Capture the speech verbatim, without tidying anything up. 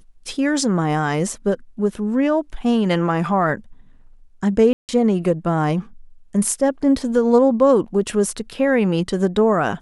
tears in my eyes, but with real pain in my heart, I bade Jenny goodbye and stepped into the little boat which was to carry me to the Dora.